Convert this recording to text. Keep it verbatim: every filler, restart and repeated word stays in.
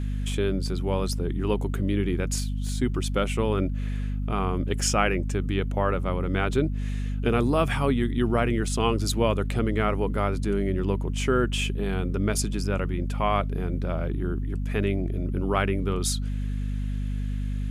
as well as the, your local community. That's super special and um, exciting to be a part of, I would imagine. And I love how you're, you're writing your songs as well. They're coming out of what God is doing in your local church and the messages that are being taught, and uh, you're, you're penning and, and writing those